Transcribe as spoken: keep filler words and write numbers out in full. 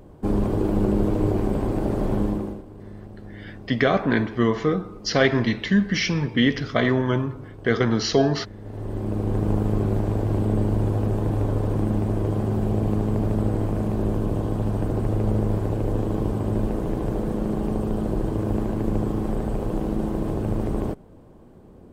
Die Gartenentwürfe zeigen die typischen Beetreihungen der Renaissance.